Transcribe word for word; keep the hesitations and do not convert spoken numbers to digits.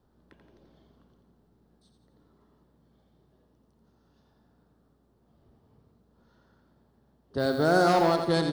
تبارك